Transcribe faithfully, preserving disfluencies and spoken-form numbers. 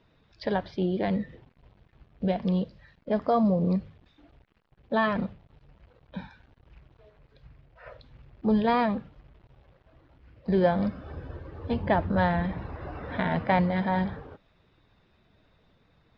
สลับสีกันแบบนี้แล้วก็หมุนล่างหมุนล่างเหลืองให้กลับมาหากันนะคะ